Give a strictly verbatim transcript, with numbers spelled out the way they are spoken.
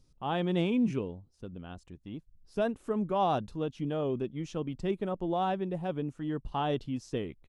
"I am an angel," said the master thief, "sent from God to let you know that you shall be taken up alive into heaven for your piety's sake."